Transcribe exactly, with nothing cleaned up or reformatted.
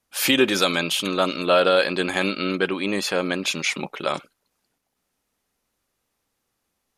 Viele dieser Menschen landen leider in den Händen beduinischer Menschenschmuggler.